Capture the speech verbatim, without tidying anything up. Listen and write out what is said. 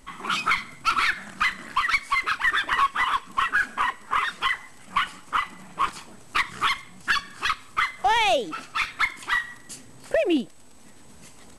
Oi! Creamy!